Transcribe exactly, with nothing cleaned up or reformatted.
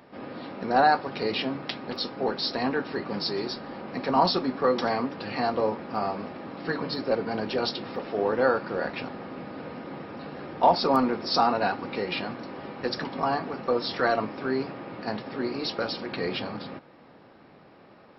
In that application, it supports standard frequencies and can also be programmed to handle um, frequencies that have been adjusted for forward error correction. Also under the Sonnet application, it's compliant with both Stratum three and three E specifications